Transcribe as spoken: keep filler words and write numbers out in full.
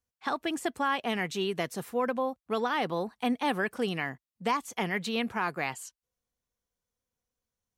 helping supply energy that's affordable, reliable, and ever cleaner. That's energy in progress.